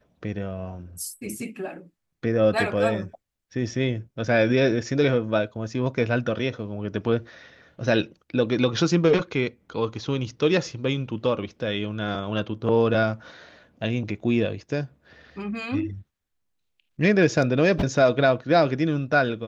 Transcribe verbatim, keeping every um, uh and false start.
pero, Sí, sí, claro. pero te Claro, podés, claro. sí, sí, o sea, di- siento que va- como decís vos que es de alto riesgo, como que te puede, o sea, lo que, lo que yo siempre veo es que como que suben historias, siempre hay un tutor, ¿viste? Hay una, una tutora, alguien que cuida, ¿viste? Ujú. Eh, Muy interesante, no había pensado, claro, claro, que tiene un talco.